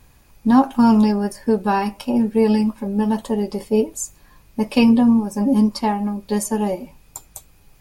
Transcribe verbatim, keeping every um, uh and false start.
Not only was Houbaiki reeling from military defeats, the kingdom was in internal disarray.